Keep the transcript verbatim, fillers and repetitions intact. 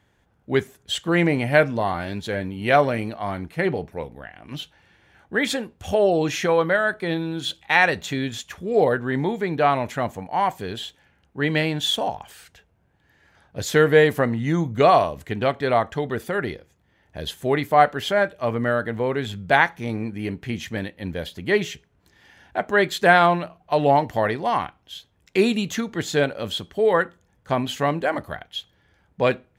With screaming headlines and yelling on cable programs, recent polls show Americans' attitudes toward removing Donald Trump from office remain soft. A survey from YouGov conducted October thirtieth has forty-five percent of American voters backing the impeachment investigation. That breaks down along party lines. eighty-two percent of support comes from Democrats, but